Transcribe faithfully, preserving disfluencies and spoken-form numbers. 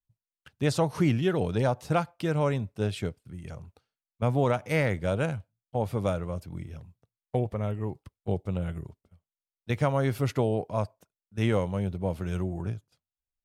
Det som skiljer då, det är att Tracker har inte köpt Wehand. Men våra ägare har förvärvat Wehand. Open Air Group. Open Air Group. Det kan man ju förstå att det gör man ju inte bara för det är roligt.